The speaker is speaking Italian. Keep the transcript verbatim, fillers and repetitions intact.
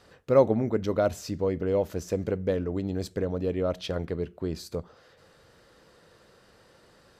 Però comunque giocarsi poi i playoff è sempre bello, quindi noi speriamo di arrivarci anche per questo.